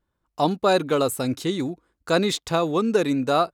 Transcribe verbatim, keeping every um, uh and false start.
ಅಂಪೈರ್ಗಳ ಸಂಖ್ಯೆಯು ಕನಿಷ್ಠ ಒಂದರಿಂದ